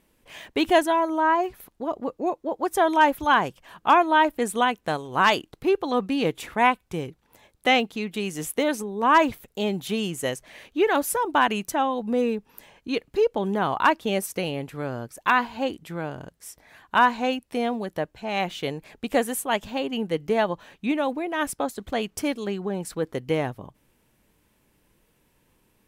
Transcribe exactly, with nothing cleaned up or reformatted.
Because our life, what, what, what what's our life like? Our life is like the light. People will be attracted. Thank you, Jesus. There's life in Jesus. You know, somebody told me, you, people know I can't stand drugs. I hate drugs. I hate them with a passion because it's like hating the devil. You know, we're not supposed to play tiddlywinks with the devil.